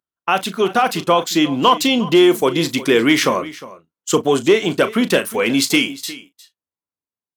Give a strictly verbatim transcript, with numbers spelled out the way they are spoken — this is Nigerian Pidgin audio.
Article thirty tok say nothing dey for dis declaration suppose dey interpreted for any state.